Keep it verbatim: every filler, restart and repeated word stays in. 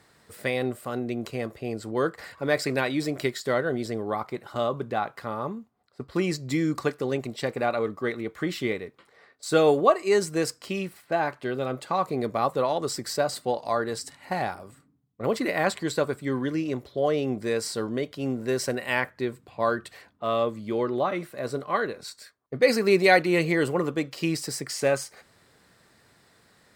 fan funding campaigns work. I'm actually not using Kickstarter. I'm using rocket hub dot com. So please do click the link and check it out. I would greatly appreciate it. So what is this key factor that I'm talking about that all the successful artists have? I want you to ask yourself if you're really employing this or making this an active part of your life as an artist. And basically the idea here is one of the big keys to success